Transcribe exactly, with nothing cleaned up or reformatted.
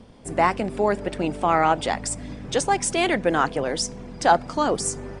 back and forth between far objects, just like standard binoculars, to up close.